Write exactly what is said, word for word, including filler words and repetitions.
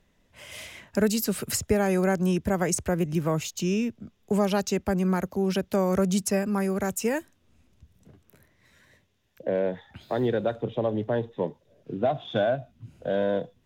Rodziców wspierają radni Prawa i Sprawiedliwości. Uważacie, panie Marku, że to rodzice mają rację? E, pani redaktor, szanowni państwo, zawsze e,